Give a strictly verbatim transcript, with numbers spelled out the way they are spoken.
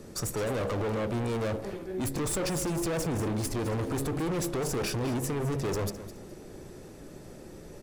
Состояние алкогольного опьянения. Из трёхсот шестидесяти восьми зарегистрированных преступлений сто совершены лицами в нетрезвом